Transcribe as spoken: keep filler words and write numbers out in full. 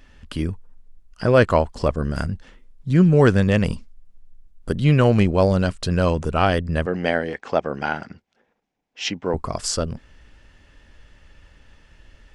You, I like all clever men, you more than any. But you know me well enough to know that I'd never marry a clever man." She broke off suddenly.